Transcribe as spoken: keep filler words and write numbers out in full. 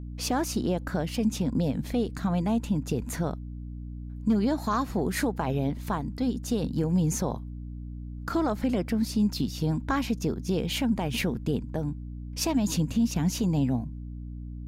小企业可申请免费 COVID 十九 检测。纽约华府数百人反对建游民所。科洛菲勒中心举行八十九届圣诞树点灯。下面请听详细内容。